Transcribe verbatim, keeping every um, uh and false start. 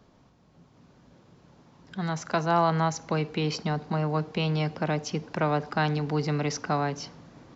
Она сказала: на спой песню, от моего пения коротит проводка, не будем рисковать.